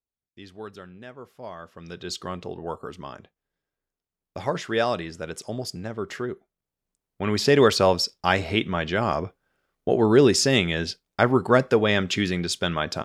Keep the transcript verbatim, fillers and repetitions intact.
These words are never far from the disgruntled worker's mind. The harsh reality is that it's almost never true. When we say to ourselves, I hate my job, what we're really saying is, I regret the way I'm choosing to spend my time.